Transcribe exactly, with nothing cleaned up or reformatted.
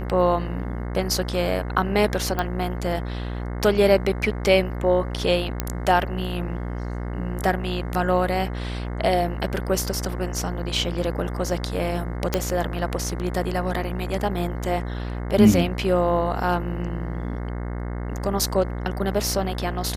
tipo, penso che a me personalmente toglierebbe più tempo che darmi darmi valore, eh, e per questo stavo pensando di scegliere qualcosa che potesse darmi la possibilità di lavorare immediatamente. Per mm. esempio um, conosco alcune persone che hanno studiato